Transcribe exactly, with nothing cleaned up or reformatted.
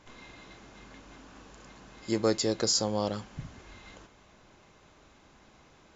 ебатека самара